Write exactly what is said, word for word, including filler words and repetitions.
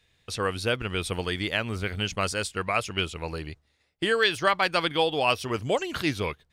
Rav Zebna ben Yosef Halevi and L'Zich Nishmas Esther Basar ben Yosef Halevi. Here is Rabbi David Goldwasser with Morning Chizuk